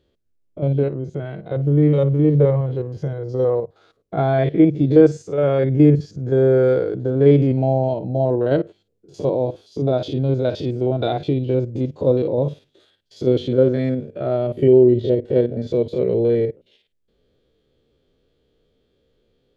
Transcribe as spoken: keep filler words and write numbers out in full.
hundred percent. I believe I believe that hundred percent as well. I think he just uh, gives the the lady more more rep, sort of, so that she knows that she's the one that actually just did call it off, so she doesn't uh, feel rejected in some sort of way.